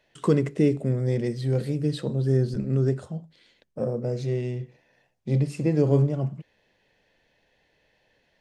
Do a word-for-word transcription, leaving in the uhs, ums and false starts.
connectés, qu'on ait les yeux rivés sur nos, é- nos écrans, euh, bah, j'ai, j'ai décidé de revenir un peu